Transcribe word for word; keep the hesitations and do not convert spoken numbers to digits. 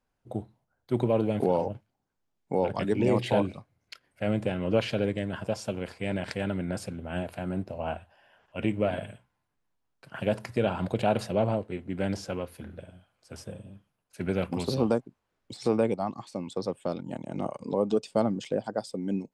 توكو توكو برضه باين في واو الاول. واو، ولكن عجبني ليه قوي الحوار اتشل؟ ده. فاهم انت؟ يعني موضوع الشلل ده جاي من هتحصل بخيانه خيانه من الناس اللي معاه، فاهم انت؟ وهوريك بقى حاجات كتيره ما كنتش عارف سببها، وبيبان السبب في المسلسل في بيتر كول المسلسل سول. ده المسلسل ده يا جدعان احسن مسلسل فعلا، يعني انا لغايه دلوقتي فعلا مش لاقي حاجه احسن منه.